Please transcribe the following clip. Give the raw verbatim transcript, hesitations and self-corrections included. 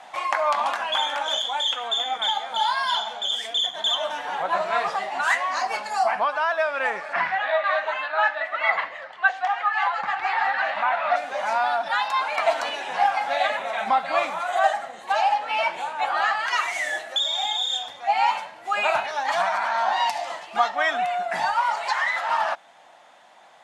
Vos dale, hombre. McQueen. McQueen.